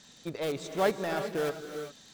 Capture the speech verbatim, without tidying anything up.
A strike master